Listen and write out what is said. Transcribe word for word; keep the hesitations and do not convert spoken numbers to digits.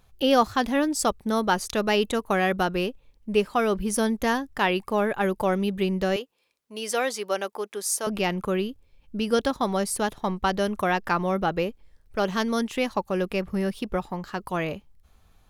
এই অসাধাৰণ স্বপ্ন বাস্তৱায়িত কৰাৰ বাবে দেশৰ অভিযন্তা, কাৰিকৰ আৰু কৰ্মীবৃন্দই নিজৰ জীৱনকো তুচ্ছ জ্ঞান কৰি বিগত সময়ছোৱাত সম্পাদন কৰা কামৰ বাবে প্ৰধানমন্ত্ৰীয়ে সকলোকে ভূয়সী প্ৰশংসা কৰে।